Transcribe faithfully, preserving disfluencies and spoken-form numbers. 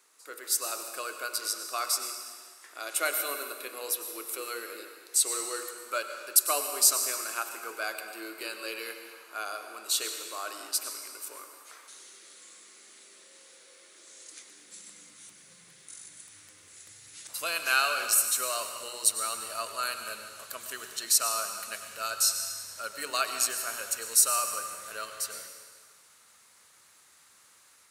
Perfect slab of colored pencils and epoxy. I uh, tried filling in the pinholes with wood filler and it sort of worked, but it's probably something I'm going to have to go back and do again later uh, when the shape of the body is coming into form. The plan now is to drill out holes around the outline, and then I'll come through with the jigsaw and connect the dots. Uh, it'd be a lot easier if I had a table saw, but I don't. So.